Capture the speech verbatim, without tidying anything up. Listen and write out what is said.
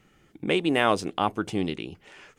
maybe now is an opportunity